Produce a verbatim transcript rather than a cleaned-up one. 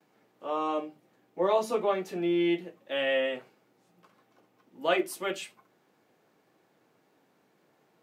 Um, we're also going to need a light switch